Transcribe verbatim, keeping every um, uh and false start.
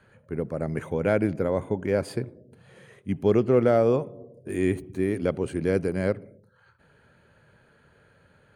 pero para mejorar el trabajo que hace. Y por otro lado, este, la posibilidad de tener